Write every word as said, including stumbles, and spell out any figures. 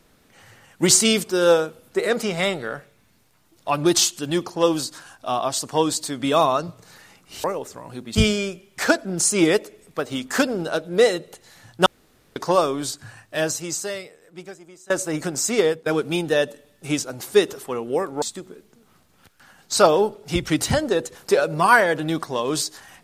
received the, the empty hanger on which the new clothes uh, are supposed to be on, royal throne. He'll be, he couldn't see it, but he couldn't admit not the clothes, as he's saying, because if he says that he couldn't see it, that would mean that he's unfit for the war, stupid. So he pretended to admire the new clothes,